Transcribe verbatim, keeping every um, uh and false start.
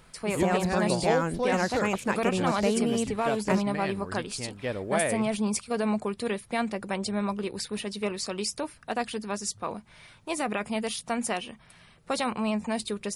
Twoje umiejętności. Tegoroczną edycję festiwalu zdominowali wokaliści. Na scenie Żnińskiego Domu Kultury w piątek będziemy mogli usłyszeć wielu solistów, a także dwa zespoły. Nie zabraknie też tancerzy. Poziom umiejętności uczestników